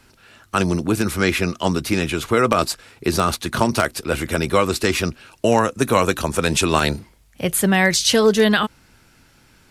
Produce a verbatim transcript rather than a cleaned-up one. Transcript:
Anyone with information on the teenager's whereabouts is asked to contact Letterkenny Garda Station or the Garda Confidential line. It's the Marriage Children